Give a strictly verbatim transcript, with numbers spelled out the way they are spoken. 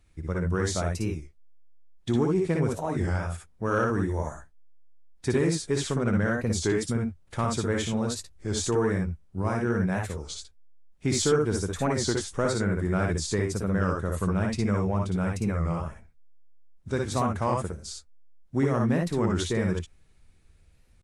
but embrace I T. Do what you can with all you have, wherever you are. Today's is from an American statesman, conservationist, historian, writer and naturalist. He served as the twenty-sixth President of the United States of America from nineteen oh one to nineteen oh nine. That is on confidence. We are meant to understand that